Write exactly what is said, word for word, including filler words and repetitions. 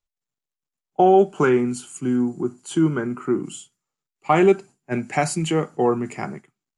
All planes flew with two-man crews: pilot and passenger or mechanic.